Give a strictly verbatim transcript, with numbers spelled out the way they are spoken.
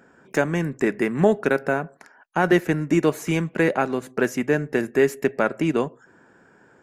Políticamente demócrata, ha defendido siempre a los presidentes de este partido